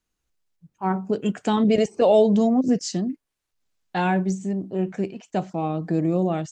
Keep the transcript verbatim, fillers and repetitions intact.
Farklı ırktan birisi olduğumuz için eğer bizim ırkı ilk defa görüyorlarsa